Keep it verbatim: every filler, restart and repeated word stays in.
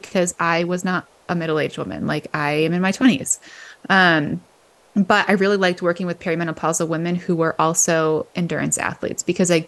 because I was not a middle-aged woman. Like I am in my twenties. Um, but I really liked working with perimenopausal women who were also endurance athletes, because I